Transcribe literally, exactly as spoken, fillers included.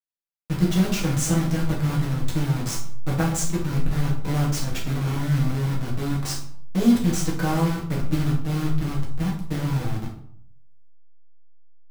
The judge from San Delgado Tools, about skipping a blood search for the man in one of the books, ain't Mister Carl had been aboard of that film.